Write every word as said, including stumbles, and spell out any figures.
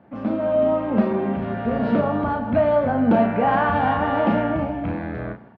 You're my fella, my guy.